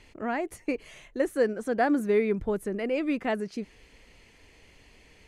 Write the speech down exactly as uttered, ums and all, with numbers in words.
right? Listen, Saddam is very important, and every Kaizer Chief